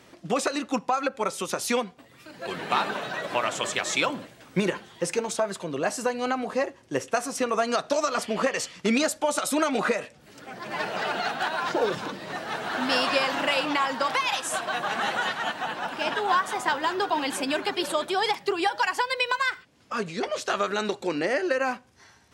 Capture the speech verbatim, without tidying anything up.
Voy a salir culpable por asociación. ¿Culpable? ¿Por asociación? Mira, es que no sabes, cuando le haces daño a una mujer, le estás haciendo daño a todas las mujeres. Y mi esposa es una mujer. Oh. Miguel Reinaldo Pérez. ¿Qué tú haces hablando con el señor que pisoteó y destruyó el corazón de mi mamá? Ay, yo no estaba hablando con él, era...